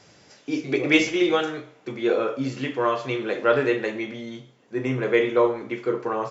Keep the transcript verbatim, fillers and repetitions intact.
it basically you want to be a easily pronounced name like rather than like maybe the name like very long difficult to pronounce